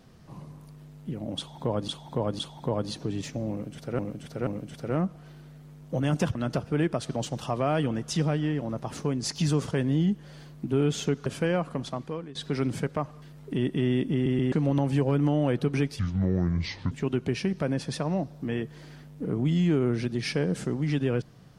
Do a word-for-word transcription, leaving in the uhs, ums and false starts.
Et on sera encore à, encore à, encore à disposition euh, tout à l'heure. Euh, tout à l'heure, euh, tout à l'heure. On est, inter- on est interpellé parce que dans son travail, on est tiraillé, on a parfois une schizophrénie de ce que je vais faire comme Saint Paul et ce que je ne fais pas. Et, et, et que mon environnement est objectivement une structure de péché, pas nécessairement. Mais euh, oui, euh, j'ai des chefs, oui, j'ai des